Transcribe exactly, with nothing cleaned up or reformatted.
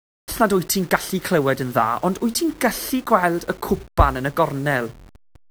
nad wyt ti'n gallu clywed yn dda, ond wyt ti'n gallu gweld y cwpan yn y gornel?